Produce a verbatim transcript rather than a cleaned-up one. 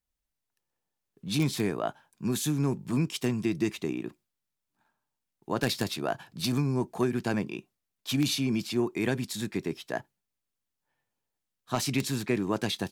人生は無数の分岐点でできている。私たちは自分を超えるために厳しい道を選び続けてきた。走り続ける私たち